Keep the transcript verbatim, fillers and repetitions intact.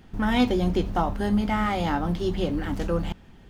ไม่แต่ยังติดต่อเพื่อนไม่ได้อ่ะบางทีเพจมันอาจจะโดน